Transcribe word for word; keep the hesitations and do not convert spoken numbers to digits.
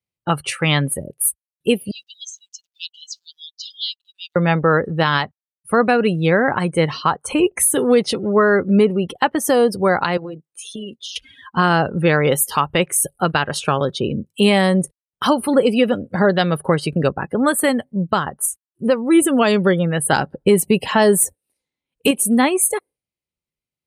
of transits. If you've been listening to the podcast for a long time, you may remember that for about a year, I did hot takes, which were midweek episodes where I would teach uh, various topics about astrology. And hopefully, if you haven't heard them, of course, you can go back and listen. But the reason why I'm bringing this up is because it's nice to